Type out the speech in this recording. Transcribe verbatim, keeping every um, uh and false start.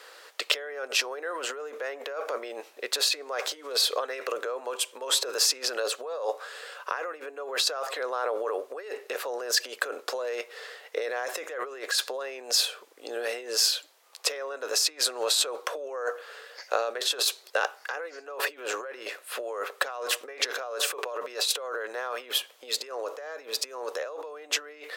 DeCarrion Joyner was really banged up. I mean, it just seemed like he was unable to go most, most of the season as well. I don't even know where South Carolina would have went if Hilinski couldn't play, and I think that really explains, you know, his tail end of the season was so poor. Um, it's just, I, I don't even know if he was ready for college, major college football to be a starter, and now he's he's dealing with that. He was dealing with the elbow injury.